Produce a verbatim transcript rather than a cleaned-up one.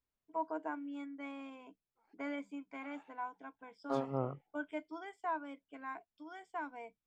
un poco también de, de desinterés de la otra persona, Ajá. porque tú de saber que la, tú de saber